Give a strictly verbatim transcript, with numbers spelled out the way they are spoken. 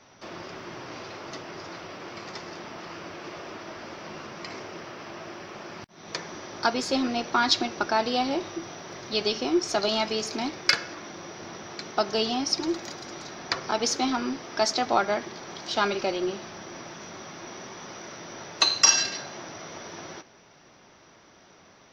अब इसे हमने पाँच मिनट पका लिया है। ये देखें सवैयाँ भी इसमें पक गई हैं इसमें। अब इसमें हम कस्टर्ड पाउडर शामिल करेंगे।